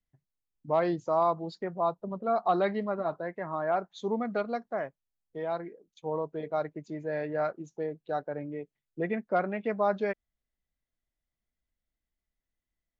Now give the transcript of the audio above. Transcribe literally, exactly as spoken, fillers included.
भाई साहब उसके बाद तो मतलब अलग ही मजा आता है कि हाँ यार, शुरू में डर लगता है कि यार छोड़ो बेकार की चीज है या इस पे क्या करेंगे, लेकिन करने के बाद जो